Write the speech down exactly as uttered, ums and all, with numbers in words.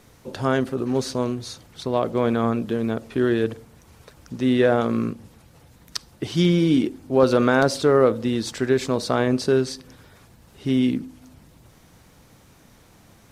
Time for the Muslims. There's a lot going on during that period. The um, he was a master of these traditional sciences. He